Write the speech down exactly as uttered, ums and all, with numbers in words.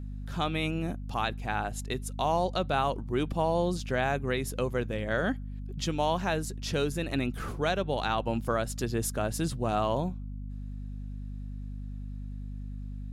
coming podcast. It's all about RuPaul's Drag Race over there. Jamal has chosen an incredible album for us to discuss as well.